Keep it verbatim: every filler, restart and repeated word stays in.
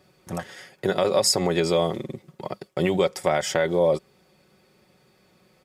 Én azt hiszem, hogy ez a, a nyugat válsága az